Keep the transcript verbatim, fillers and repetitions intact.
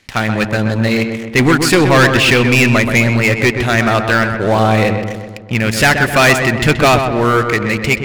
time with them, and they, they worked so hard to show me and my family a good time out there in Hawaii, and, you know, sacrificed and took off work, and they take